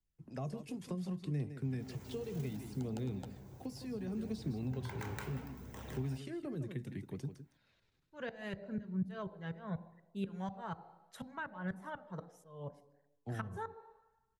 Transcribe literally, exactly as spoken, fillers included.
나도 좀 부담스럽긴 해. 근데 적절한 게 있으면은 코스 요리 한두 개씩 먹는 것도 좀 거기서 희열감을 느낄 때도 있거든. 그래. 근데 문제가 뭐냐면 이 영화가 정말 많은 상을 받았어. 어, 가장